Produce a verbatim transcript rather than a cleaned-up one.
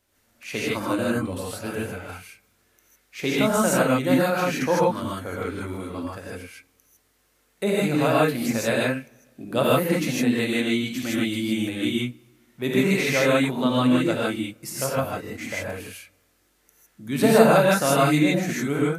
Şeytanların dostlarıdırlar. Şeytansa Rabbine karşı çok nankördür buyurmaktadır. Ehli hal kimseler, gaflet içinde yemeği, içmeyi, giymeyi ve bir eşyayı kullanmayı dahi israf etmişlerdir. Güzel ahlak sahibinin şükrü,